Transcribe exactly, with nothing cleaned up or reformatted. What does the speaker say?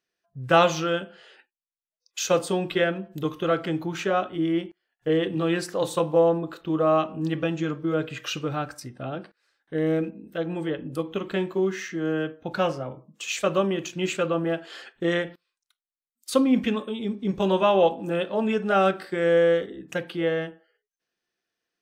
darzy szacunkiem doktora Kenkusia i no, jest osobą, która nie będzie robiła jakichś krzywych akcji, tak? Tak jak mówię, doktor Kenkuś pokazał, czy świadomie, czy nieświadomie, co mi imponowało, on jednak takie